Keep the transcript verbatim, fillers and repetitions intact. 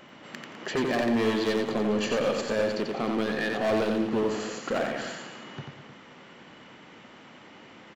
Trick Eye Museum, Commercial Affairs Department and Holland Grove Drive.